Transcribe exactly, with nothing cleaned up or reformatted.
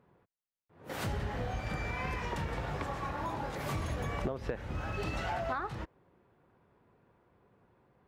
నమస్తే.